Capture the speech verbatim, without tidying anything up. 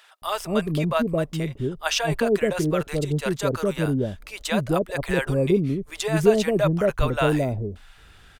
आज मन की बात मध्ये अशा एका क्रीडा स्पर्धेची चर्चा करूया की ज्यात आपल्या खेळाडूंनी विजयाचा झेंडा फडकवला आहे.